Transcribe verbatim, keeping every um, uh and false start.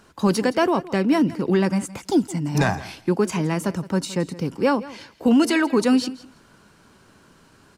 거즈가 따로 없다면 그 올라간 스타킹 있잖아요. 네. 요거 잘라서 덮어주셔도 되고요. 고무줄로 고정시